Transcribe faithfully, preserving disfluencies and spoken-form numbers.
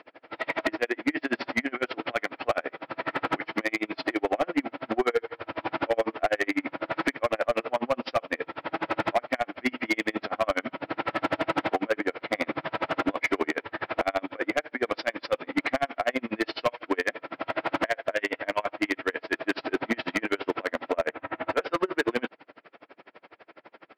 is that it uses universal plug and play, which means it will only work on a on, a, on, a, on one subnet. I can't V P N into home, or maybe I can. I'm not sure yet. Um, but you have to be on the same subnet. You can't aim this software at a, an I P address. It just it uses universal plug and play. So that's a little bit limited.